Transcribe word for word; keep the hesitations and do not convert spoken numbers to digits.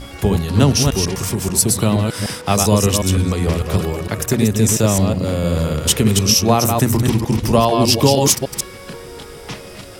Ponha, não expor, por favor, o seu cão às horas de maior calor. Há que terem atenção uh, as camisas musculares, a temperatura corporal, os golos.